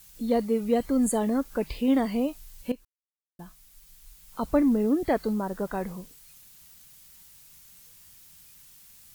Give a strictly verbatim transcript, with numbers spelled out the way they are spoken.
या दिव्यातून जाणं कठीण आहे हे आपण मिळून त्यातून मार्ग काढू.